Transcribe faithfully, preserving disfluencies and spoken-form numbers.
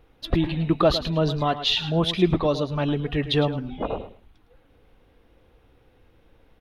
speaking to customers much, mostly because of my limited German.